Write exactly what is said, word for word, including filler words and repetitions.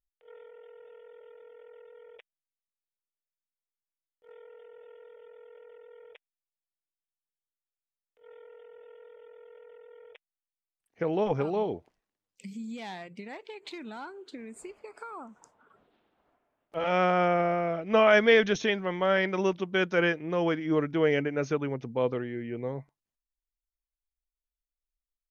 Hello, Um, hello. yeah, did I take too long to receive your call? Uh, no, I may have just changed my mind a little bit. I didn't know what you were doing. I didn't necessarily want to bother you, you know?